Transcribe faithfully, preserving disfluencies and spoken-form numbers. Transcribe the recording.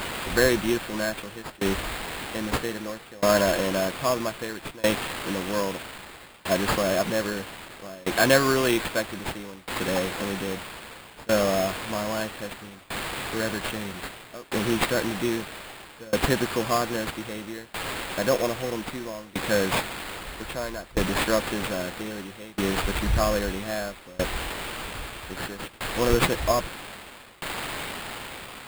a very beautiful natural history in the state of North Carolina, and uh, probably my favorite snake in the world. I just like I've never like I never really expected to see one today, and we did. So uh, my life has been forever changed. Oh, and he's starting to do the typical hognose behavior. I don't want to hold him too long because we're trying not to disrupt his uh, daily behaviors, which you probably already have. But it's just one of those op